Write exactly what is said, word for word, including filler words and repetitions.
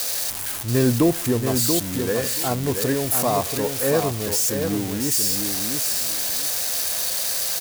Nel doppio Nel maschile, doppio maschile hanno trionfato, hanno trionfato Ernest Lewis